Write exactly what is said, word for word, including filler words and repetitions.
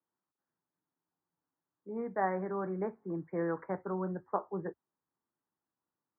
Liu Bei had already left the imperial capital when the plot was at